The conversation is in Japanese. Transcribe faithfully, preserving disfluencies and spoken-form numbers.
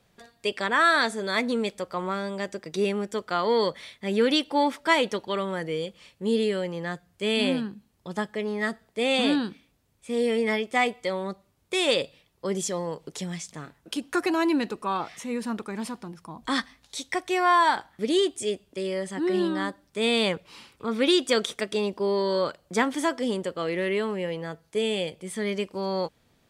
てからそのアニメとか漫画とかゲームとかをよりこう深いところまで見るようになって、うん、オタクになって、うん、声優になりたいって思ってオーディションを受けました。きっかけのアニメとか声優さんとかいらっしゃったんですか？あ、きっかけはブリーチっていう作品があって、うんまあ、ブリーチをきっかけにこうジャンプ作品とかをいろいろ読むようになって、でそれでこ